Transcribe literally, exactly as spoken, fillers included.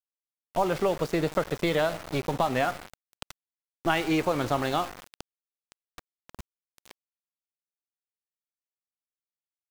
Alle slår på side førtifire i kompendiet. Nei, i formelsamlinga.